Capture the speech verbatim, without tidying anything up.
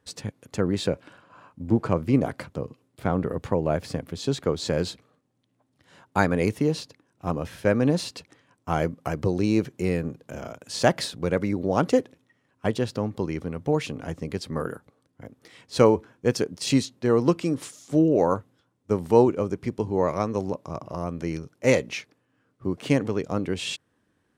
Teresa Bukovinak, the founder of Pro-Life San Francisco, says, I'm an atheist, I'm a feminist, I, I believe in uh, sex, whatever you want it, I just don't believe in abortion. I think it's murder. Right? So it's a, she's they're looking for the vote of the people who are on the uh, on the edge, who can't really understand